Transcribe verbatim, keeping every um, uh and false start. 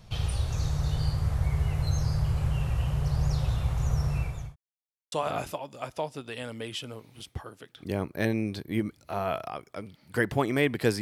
So I, I thought I thought that the animation was perfect. Yeah, and you, uh, a great point you made because